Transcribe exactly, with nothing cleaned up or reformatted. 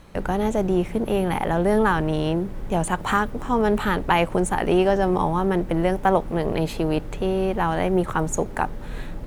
เดี๋ยวก็น่าจะดีขึ้นเองแหละแล้วเรื่องเหล่านี้เดี๋ยวสักพักพอมันผ่านไปคุณสาลี่ก็จะมองว่ามันเป็นเรื่องตลกหนึ่งในชีวิตที่เราได้มีความสุขกับ